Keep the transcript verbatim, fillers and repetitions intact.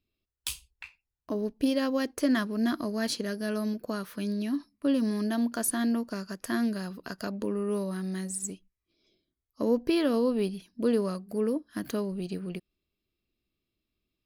Obupiira bwa ttena buna obwa kiragala omukwafu ennyo buli munda mu kasanduuko akatangaavu aka bbululu ow'amazzi. Obupiira obubiri buli waggulu ate obubiri buli